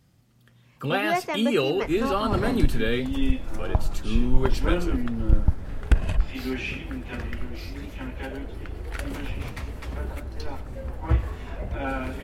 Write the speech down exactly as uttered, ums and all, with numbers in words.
Glass eel is on the menu today, but it's too expensive.